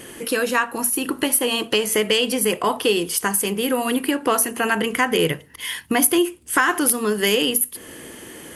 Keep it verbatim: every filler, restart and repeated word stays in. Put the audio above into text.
que eu já consigo perce- perceber e dizer, ok, ele está sendo irônico e eu posso entrar na brincadeira. Mas tem fatos, uma vez,